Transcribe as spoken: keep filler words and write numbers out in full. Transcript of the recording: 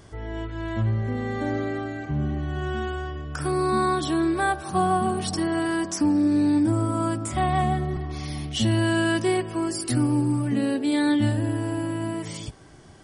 Quand je m'approche de ton hôtel, je dépose tout le bien, le